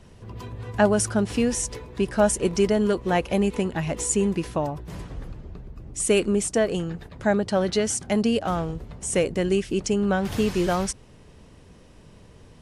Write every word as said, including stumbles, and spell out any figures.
I was confused, because it didn't look like anything I had seen before," said Mister Ng. Primatologist Andy Ong said the leaf-eating monkey belongs